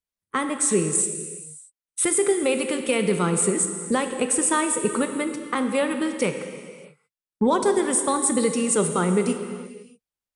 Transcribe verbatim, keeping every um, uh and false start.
and X-rays. Physical medical care devices like exercise equipment and wearable tech. What are the responsibilities of biomedical?